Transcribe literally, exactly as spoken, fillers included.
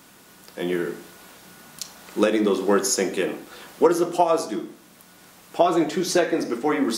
And you're letting those words sink in. What does a pause do? Pausing two seconds before you